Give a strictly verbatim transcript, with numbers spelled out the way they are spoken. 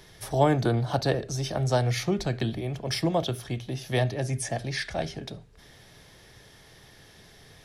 Freundin hatte sich an seine Schulter gelehnt und schlummerte friedlich, während er sie zärtlich streichelte.